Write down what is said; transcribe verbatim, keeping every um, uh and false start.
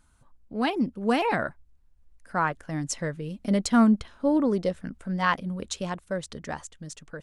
"When? Where?" cried Clarence Hervey, in a tone totally different from that in which he had first addressed Mister Percy.